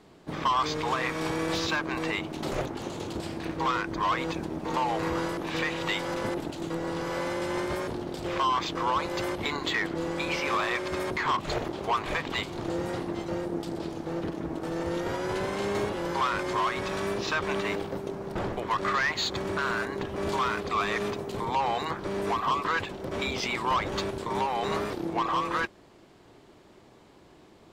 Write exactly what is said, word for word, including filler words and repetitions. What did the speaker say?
Fast left, seventy. Flat right, long, fifty. Fast right, into, easy left, cut, one fifty. Flat right, seventy. Over crest, and, flat left, long, one hundred. Easy right, long, one hundred.